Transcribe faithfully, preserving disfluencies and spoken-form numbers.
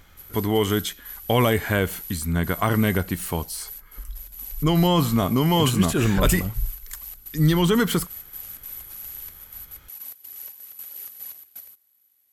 podłożyć all I have is neg- are negative thoughts. No można, no można. Oczywiście, że można. Ty, nie możemy przez